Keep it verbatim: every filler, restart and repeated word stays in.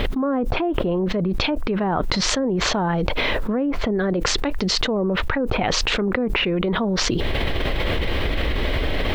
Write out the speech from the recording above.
My taking the detective out to Sunnyside raised an unexpected storm of protest from Gertrude and Halsey.